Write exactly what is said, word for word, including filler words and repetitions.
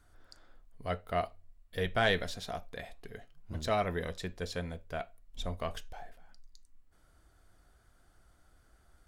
vaikka ei päivässä saa tehtyä, mm. mutta sä arvioit sitten sen, että se on kaksi päivää.